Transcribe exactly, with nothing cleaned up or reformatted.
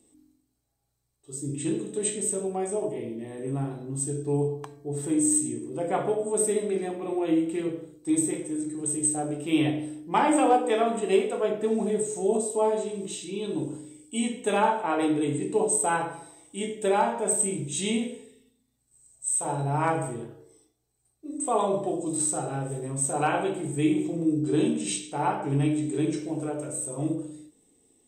Tô sentindo que estou esquecendo mais alguém, né? Ali na, no setor ofensivo. Daqui a pouco vocês me lembram aí, que eu tenho certeza que vocês sabem quem é. Mas a lateral direita vai ter um reforço argentino. E tra... Ah, lembrei, Vitor Sá. E trata-se de Saravia. Vamos falar um pouco do Saravia, né? O Saravia que veio como um grande destaque, né? De grande contratação.